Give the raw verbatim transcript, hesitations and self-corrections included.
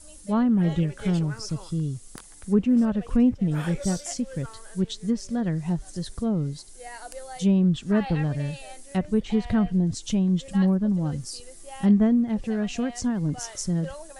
Why, my dear Colonel, said he, would you not acquaint me with that secret which this letter hath disclosed? James read the letter, at which his countenance changed more than once, and then, after a short silence, said,